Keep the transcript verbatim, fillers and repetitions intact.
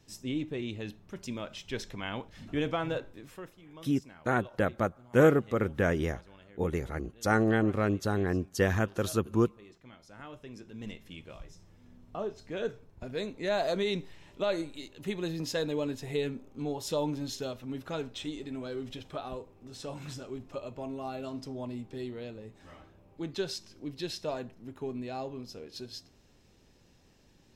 Kita dapat terperdaya oleh rancangan-rancangan jahat tersebut. Oh, it's good, I think. Yeah, I mean, like, people have been saying they wanted to hear more songs and stuff, and we've kind of cheated in a way. We've just put out the songs that we've put up online onto one E P, really. Right. We've just, we've just started recording the album, so it's just...